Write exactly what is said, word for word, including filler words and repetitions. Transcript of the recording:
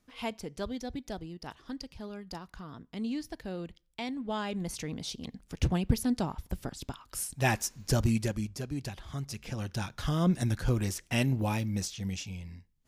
Head to w w w dot hunt a killer dot com and use the code N Y Mystery Machine for twenty percent off the first box. That's w w w dot hunt a killer dot com and the code is N Y Mystery Machine.